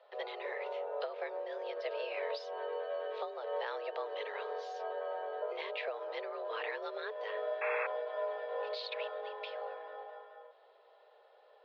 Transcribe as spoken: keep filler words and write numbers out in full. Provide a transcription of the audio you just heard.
than an Earth over millions of years, full of valuable minerals. Natural mineral water La Mata. Extremely pure.